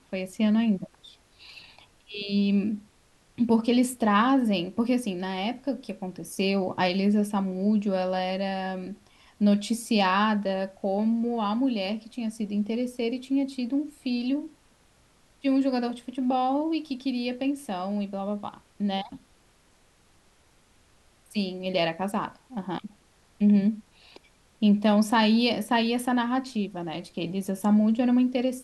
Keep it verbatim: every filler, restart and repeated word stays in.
Foi esse ano ainda. E porque eles trazem, porque assim, na época que aconteceu, a Elisa Samúdio, ela era noticiada como a mulher que tinha sido interesseira e tinha tido um filho de um jogador de futebol e que queria pensão e blá blá blá, né? Sim, ele era casado. Aham. Uhum. Então saía, saía essa narrativa, né, de que Elisa Samúdio era uma